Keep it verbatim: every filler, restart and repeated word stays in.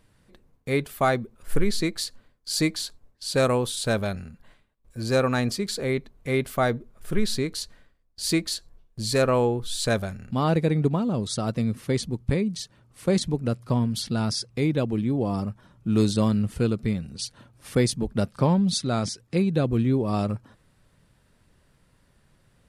eight five three six, six zero seven. zero nine six eight, eight five three six, six zero seven. Maaari ka ring dumalaw sa ating Facebook page, facebook.com slash awr Luzon, Philippines. facebook.com slash awr